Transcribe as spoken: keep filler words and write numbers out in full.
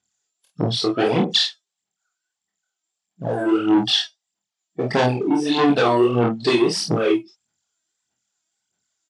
also paint, and you can easily download this by